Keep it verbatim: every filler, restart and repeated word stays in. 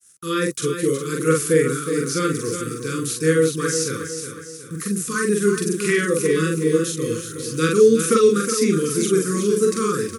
I took your Agrafena Alexandrovna downstairs myself, and confided her to the care of the landlord's daughters. That old fellow Maximov is with her all the time.